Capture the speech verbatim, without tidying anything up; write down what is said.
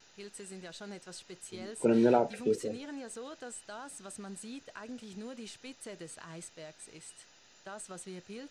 Pilze sind ja schon etwas Spezielles. Die funktionieren ja so, dass das, was man sieht, eigentlich nur die Spitze des Eisbergs ist. Das, was wir Pilze